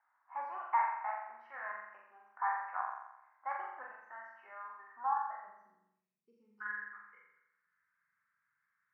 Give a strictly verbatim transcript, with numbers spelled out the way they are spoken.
As you act as insurance against price drops, letting producers drill with more certainty, they can earn a profit.